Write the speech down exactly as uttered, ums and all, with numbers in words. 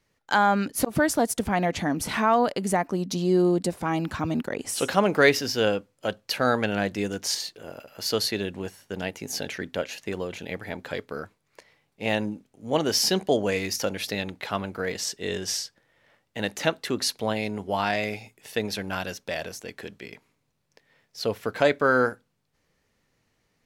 Um, so first, let's define our terms. How exactly do you define common grace? So common grace is a, a term and an idea that's uh, associated with the nineteenth century Dutch theologian Abraham Kuyper. And one of the simple ways to understand common grace is an attempt to explain why things are not as bad as they could be. So for Kuyper,